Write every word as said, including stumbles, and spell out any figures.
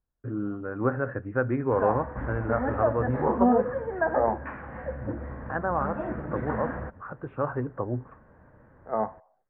ال- الوحدة الخفيفة بيجري وراها عشان الل- العربة دي فوق طابور. اه. أنا معرفش إيه الطابور أصلا، محدش شرح لي إيه الطابور. اه.